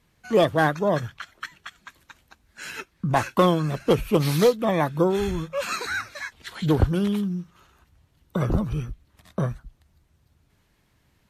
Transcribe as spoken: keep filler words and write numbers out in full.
Levar agora. Bacana, a pessoa no meio da lagoa, dormindo. Olha, vamos ver. Olha.